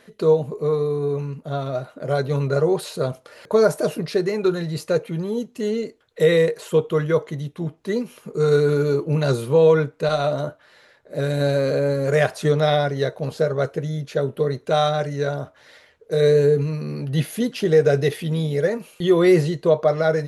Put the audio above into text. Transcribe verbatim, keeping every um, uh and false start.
Uhm, a Radio Onda Rossa. Cosa sta succedendo negli Stati Uniti è sotto gli occhi di tutti, uhm, una svolta, ehm, reazionaria, conservatrice, autoritaria, ehm, difficile da definire. Io esito a parlare